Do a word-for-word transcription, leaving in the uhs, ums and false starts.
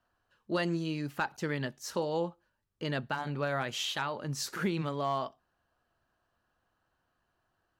When you factor in a tour in a band where I shout and scream a lot,